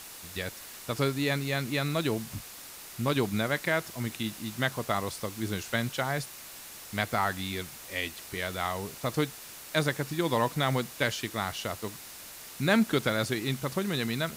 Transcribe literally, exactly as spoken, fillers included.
egyet. Tehát az ilyen, ilyen, ilyen nagyobb, nagyobb neveket, amik így, így meghatároztak bizonyos franchise-t, Metal Gear egy például. Tehát, hogy ezeket így odaraknám, hogy tessék, lássátok. Nem kötelező, én, tehát hogy mondjam, én nem,